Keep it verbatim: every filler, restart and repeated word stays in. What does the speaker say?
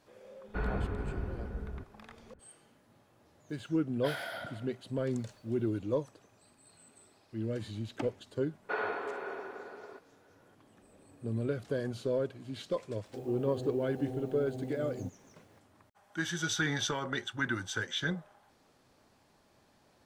This wooden loft is Mick's main widowwood loft. He raises his cocks too. And on the left hand side is his stock loft with a nice little abbey for the birds to get out in. This is a scene inside Mick's widowwood section.